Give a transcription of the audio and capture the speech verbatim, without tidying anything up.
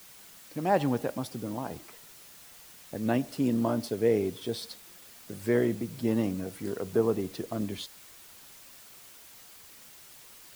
You can imagine what that must have been like. At nineteen months of age, just the very beginning of your ability to understand.